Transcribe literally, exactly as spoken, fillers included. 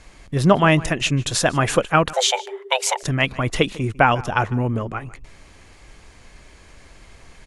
It is not my intention to set my foot out of the ship, except to make my take-leave bow to Admiral Milbank.